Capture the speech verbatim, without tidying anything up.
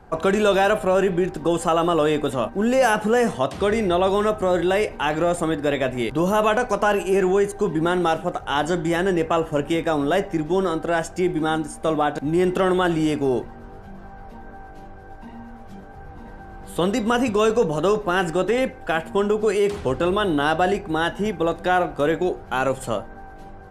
हतकडी लगाएर प्रहरी वीर गौशालामा लगेको छ। उनले आफूलाई हतकडी नलगाउन प्रहरीलाई आग्रह समेत गरेका थिए। दोहाबाट कतार एयरवेजको विमान मार्फत आज बिहान नेपाल फर्किएका उनलाई त्रिभुवन अन्तर्राष्ट्रिय विमानस्थलबाट नियन्त्रणमा लिएको हो। सन्दीपमाथि गएको भदौ पाँच गते काठमाडौँको एक होटलमा नाबालिग माथि बलात्कार गरेको आरोप छ।